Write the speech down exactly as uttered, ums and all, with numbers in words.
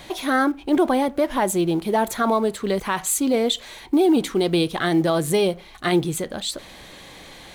هم این رو باید بپذیریم که در تمام طول تحصیلش نمیتونه به یک اندازه انگیزه داشته.